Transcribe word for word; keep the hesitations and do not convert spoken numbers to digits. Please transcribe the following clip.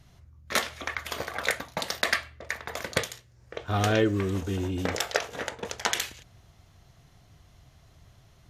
Hi, Ruby.